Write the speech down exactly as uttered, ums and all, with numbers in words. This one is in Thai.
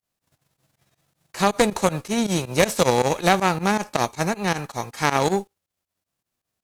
เขาเป็นคนที่หยิ่งยโสและวางมาตรต่อพนักงานของเขา